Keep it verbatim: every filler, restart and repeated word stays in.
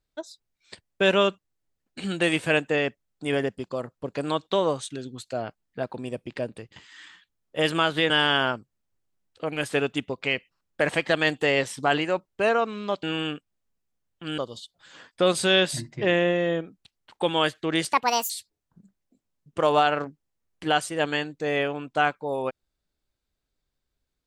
pero de diferente nivel de picor, porque no todos les gusta la comida picante. Es más bien a un estereotipo que perfectamente es válido, pero no mm, no todos. Entonces, Entiendo. eh, como es turista, puedes probar plácidamente un taco